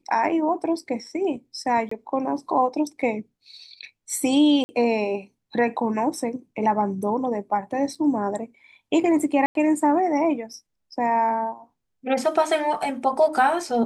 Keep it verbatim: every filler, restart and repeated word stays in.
Hay otros que sí, o sea, yo conozco otros que sí eh, reconocen el abandono de parte de su madre y que ni siquiera quieren saber de ellos. O sea, Pero eso pasa en, en poco caso.